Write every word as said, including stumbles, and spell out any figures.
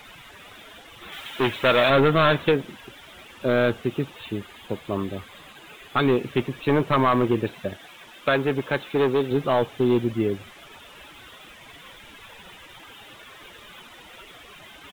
İşler zaten herkes e, sekiz kişiyiz toplamda. Hani sekiz kişinin tamamı gelirse. Bence birkaç kere veririz, altı yedi diyelim.